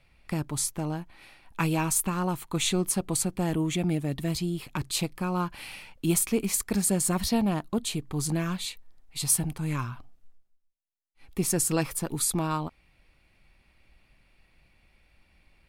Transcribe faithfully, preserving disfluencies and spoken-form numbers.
Ké postele a já stála v košilce poseté růžemi ve dveřích a čekala, jestli i skrze zavřené oči poznáš, že jsem to já. Ty ses lehce usmál